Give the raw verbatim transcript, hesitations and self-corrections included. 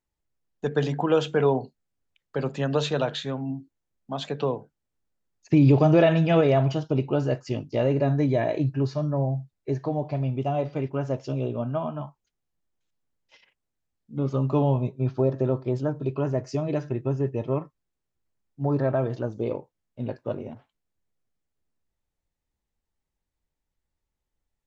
de películas, pero, pero tiendo hacia la acción más que todo. Sí, yo cuando era niño veía muchas películas de acción, ya de grande ya incluso no, es como que me invitan a ver películas de acción y yo digo, no, no, no son como mi, mi fuerte, lo que es las películas de acción y las películas de terror, muy rara vez las veo en la actualidad.